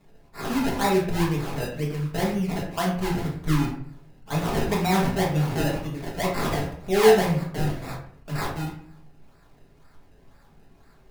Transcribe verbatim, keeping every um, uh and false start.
Please hire David, sir, because Ben needs to find places to do. I took the mouse spending so that he expects that four Wednesdays and speak.